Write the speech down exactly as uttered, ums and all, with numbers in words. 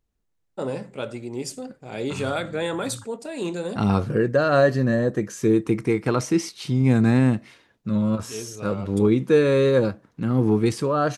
né? Pra digníssima. Aí já Ah, ganha mais ponto ainda, né? ah, verdade, né? Tem que ser, tem que ter aquela cestinha, né? Nossa, boa Exato. ideia. Não, eu vou ver se eu acho